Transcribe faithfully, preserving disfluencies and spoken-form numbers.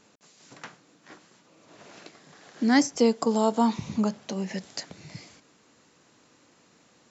настя и клава готовят